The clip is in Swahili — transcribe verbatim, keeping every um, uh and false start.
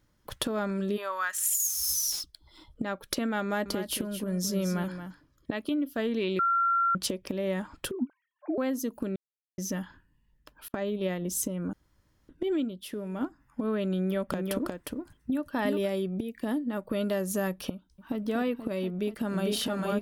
kutoa mlio wa na kutema mate, mate chungu, chungu nzima. nzima. Lakini faili ilimchekelea tu. Huwezi kuniuliza, faili alisema. Mimi ni chuma, wewe ni nyoka, nyoka tu. tu. Nyoka aliaibika na kuenda zake. Hajawahi kuaibika maisha mwake.